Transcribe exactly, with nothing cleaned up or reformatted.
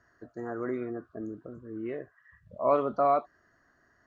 कहते हैं यार बड़ी मेहनत करनी पड़ रही है। और बताओ आप।